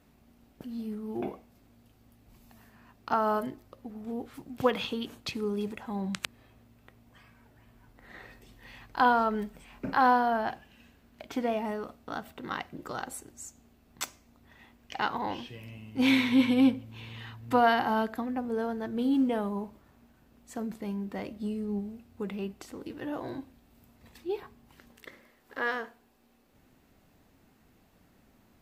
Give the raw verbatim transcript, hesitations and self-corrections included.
you um, w would hate to leave at home. Um, uh, today I left my glasses at home. But uh, comment down below and let me know something that you would hate to leave at home. Yeah. Uh.